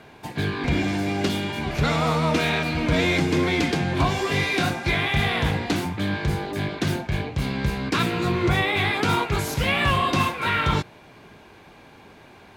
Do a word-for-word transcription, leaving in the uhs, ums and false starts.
Come and make me holy again. I'm the man on the silver mountain.